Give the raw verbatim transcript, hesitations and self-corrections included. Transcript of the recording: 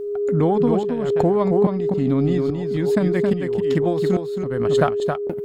労働者や港湾コミュニティのニーズを優先できるよう希望すると述べました。